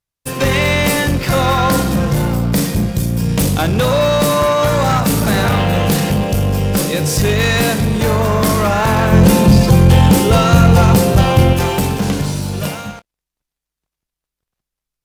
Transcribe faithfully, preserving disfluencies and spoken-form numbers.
Been cold. I know I found it. It's in your eyes. La la la.